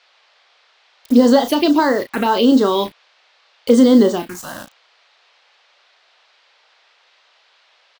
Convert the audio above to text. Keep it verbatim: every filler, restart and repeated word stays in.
Because that second part about Angel isn't in this episode.